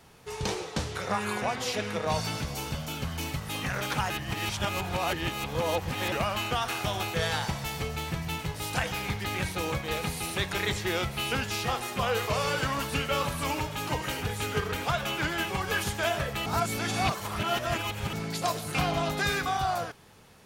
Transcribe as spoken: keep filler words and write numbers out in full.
Грохочет гром в меркаличном воинов, и на холме стоит безумец и кричит: сейчас поймаю тебя, суку, и смертельный будешь ты, а слышно, чтоб золотым